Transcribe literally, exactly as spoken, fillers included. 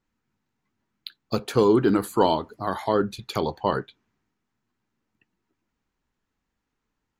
A toad and a frog are hard to tell apart.